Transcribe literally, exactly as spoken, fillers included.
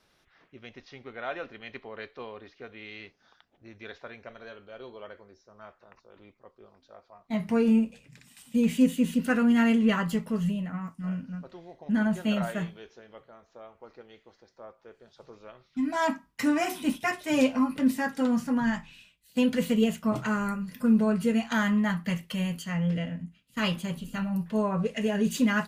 i venticinque gradi, altrimenti poveretto rischia di, di- di restare in camera di albergo con l'aria condizionata, cioè lui proprio non ce la fa. E poi si, si- si- si fa rovinare il viaggio così, no? Eh, Non, non- Ma tu con, non con ha chi andrai senso. invece in vacanza? Con qualche amico quest'estate? Hai pensato già? Ma quest'estate ho pensato, insomma, sempre se riesco a coinvolgere Anna, perché c'è il, sai, cioè, ci siamo un po' avvi- riavvicinati.